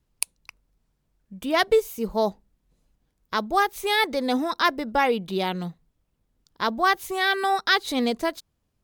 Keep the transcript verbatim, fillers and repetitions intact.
Dua bi si hɔ. Aboatea de ne ho abebare dua no. Aboatea no atwe ne tɛkyɛ